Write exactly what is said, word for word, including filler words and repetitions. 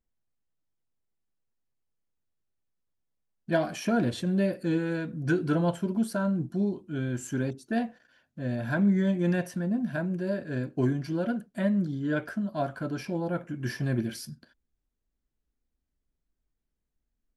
Ya şöyle, şimdi, eee, dı dramaturgu sen bu, eee, süreçte, eee, hem yö yönetmenin hem de, eee, oyuncuların en yakın arkadaşı olarak dü düşünebilirsin.